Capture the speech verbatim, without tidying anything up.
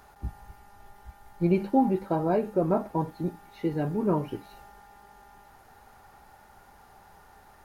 Il y trouve du travail comme apprenti chez un boulanger.